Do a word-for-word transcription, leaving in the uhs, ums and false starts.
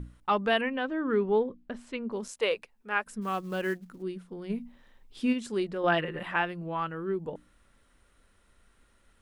I'll bet another ruble, a single stake, Maximov muttered gleefully, hugely delighted at having won a ruble.